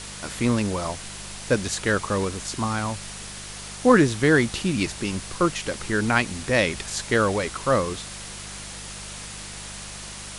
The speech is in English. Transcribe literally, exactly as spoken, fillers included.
"Feeling well," said the Scarecrow with a smile, "for it is very tedious being perched up here night and day to scare away crows."